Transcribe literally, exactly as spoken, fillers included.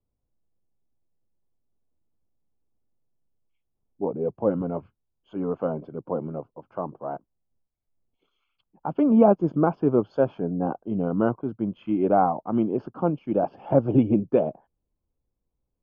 What, the appointment of, so you're referring to the appointment of, of Trump, right? I think he has this massive obsession that, you know, America's been cheated out. I mean, it's a country that's heavily in debt.